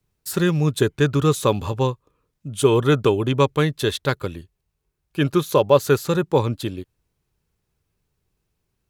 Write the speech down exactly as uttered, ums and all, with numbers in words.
ରେ ମୁଁ ଯେତେଦୂର ସମ୍ଭବ ଜୋର୍‌ରେ ଦୌଡ଼ିବା ପାଇଁ ଚେଷ୍ଟା କଲି, କିନ୍ତୁ ସବାଶେଷରେ ପହଞ୍ଚିଲି।